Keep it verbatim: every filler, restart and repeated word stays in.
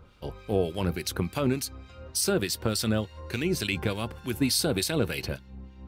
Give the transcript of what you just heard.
or one of its components, service personnel can easily go up with the service elevator.